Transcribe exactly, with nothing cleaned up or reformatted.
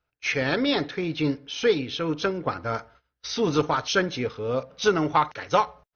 全面推进税收征管的数字化升级和智能化改造。